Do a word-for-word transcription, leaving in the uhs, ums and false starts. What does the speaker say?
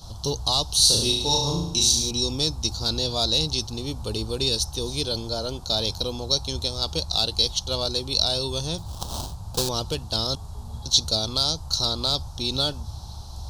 तो आप सभी को हम इस वीडियो में दिखाने वाले हैं जितनी भी बड़ी बड़ी हस्ती होगी, रंगारंग कार्यक्रम होगा, क्योंकि वहाँ पे आर्क एक्स्ट्रा वाले भी आए हुए हैं। तो वहाँ पे डांस, गाना, खाना पीना